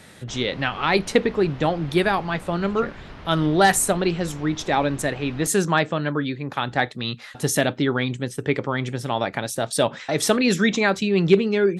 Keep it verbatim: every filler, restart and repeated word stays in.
legit. Now, I typically don't give out my phone number sure. unless somebody has reached out and said, hey, this is my phone number. You can contact me to set up the arrangements, the pickup arrangements and all that kind of stuff. So if somebody is reaching out to you and giving you